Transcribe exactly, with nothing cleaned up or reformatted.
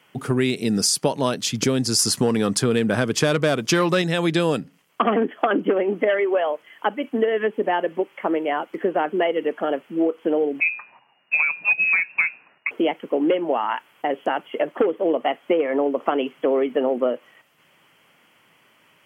career in the spotlight. She joins us this morning on two N M to have a chat about it. Geraldine, how are we doing? I'm, I'm doing very well. A bit nervous about a book coming out because I've made it a kind of warts and all theatrical memoir as such. Of course, all of that's there and all the funny stories and all the